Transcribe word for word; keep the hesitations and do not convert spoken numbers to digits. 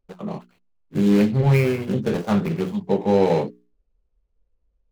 se conozca. Y es muy interesante, incluso un poco